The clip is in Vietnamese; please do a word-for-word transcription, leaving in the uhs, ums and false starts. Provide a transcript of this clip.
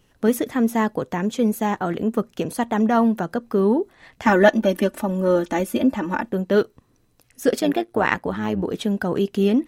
với sự tham gia của tám chuyên gia ở lĩnh vực kiểm soát đám đông và cấp cứu, thảo luận về việc phòng ngừa tái diễn thảm họa tương tự. Dựa trên kết quả của hai buổi trưng cầu ý kiến,